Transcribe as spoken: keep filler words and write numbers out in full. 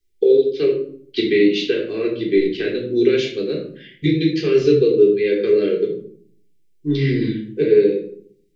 olta gibi işte ağ gibi kendim uğraşmadan günlük taze balığımı yakalardım. Hmm. Ee,